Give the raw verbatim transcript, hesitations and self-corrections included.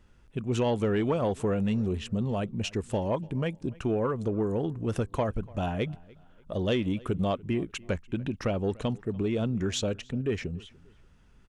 It was all very well for an Englishman like Mister Fogg to make the tour of the world with a carpet bag. A lady could not be expected to travel comfortably under such conditions.